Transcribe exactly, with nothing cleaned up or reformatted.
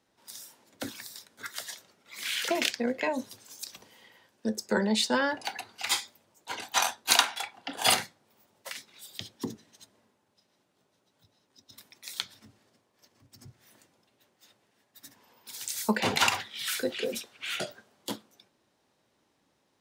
Okay, there we go. Let's burnish that. Okay, good, good.